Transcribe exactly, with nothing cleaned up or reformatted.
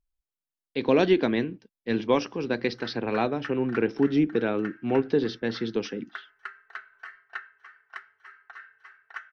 Ecològicament, els boscos d'aquesta serralada són un refugi per a moltes espècies d'ocells.